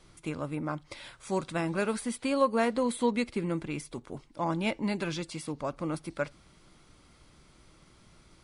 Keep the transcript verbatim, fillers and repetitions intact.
stilovima. Furt Wenglerov se stil ogleda u subjektivnom pristupu. On je, ne držeći se u potpunosti